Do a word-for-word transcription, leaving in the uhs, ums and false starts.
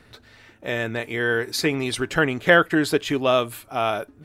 and that you're seeing these returning characters that you love. Uh,